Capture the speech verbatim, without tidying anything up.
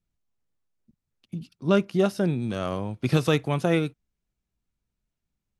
Like yes and no, because like once I